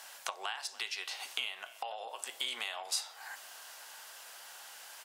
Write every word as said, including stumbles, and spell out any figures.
the last digit in all of the emails